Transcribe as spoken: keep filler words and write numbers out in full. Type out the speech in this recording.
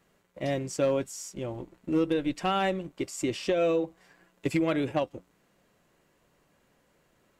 And so it's, you know, a little bit of your time, get to see a show. If you want to help